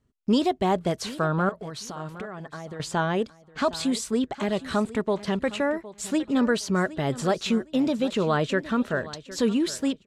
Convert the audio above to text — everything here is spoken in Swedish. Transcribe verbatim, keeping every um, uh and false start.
Need a bed that's firmer or softer on either side? Helps you sleep at a comfortable temperature? Sleep Number smart beds let you individualize your comfort, so you sleep